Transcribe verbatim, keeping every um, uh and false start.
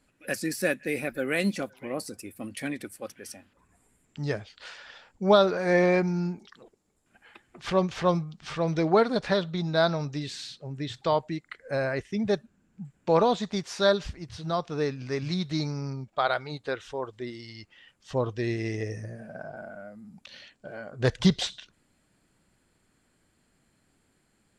as you said, they have a range of porosity from twenty to forty percent. Yes. Well, um, from from from the work that has been done on this on this topic, uh, I think that porosity itself, it's not the, the leading parameter for the for the uh, uh, that keeps